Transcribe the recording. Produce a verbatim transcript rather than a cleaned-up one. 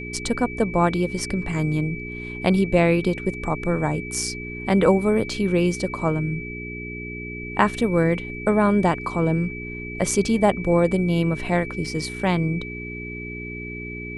took up the body of his companion, and he buried it with proper rites, and over it he raised a column. Afterward, around that column, a city that bore the name of Heracles' friend